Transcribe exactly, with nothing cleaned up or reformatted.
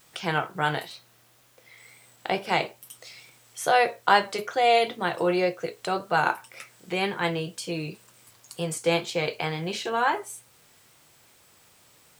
cannot run it. Okay, so I've declared my audio clip dog bark. Then I need to instantiate and initialize.